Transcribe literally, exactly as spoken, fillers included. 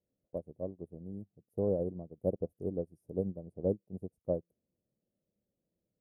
lased alguse nii, et sooja ilmaga kärbeste õllesisse lendamise vältimiseks kaet